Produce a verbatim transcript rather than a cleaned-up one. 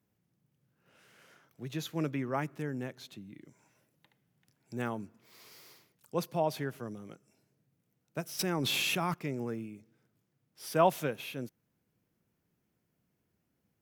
We just want to be right there next to you. Now, let's pause here for a moment. That sounds shockingly selfish and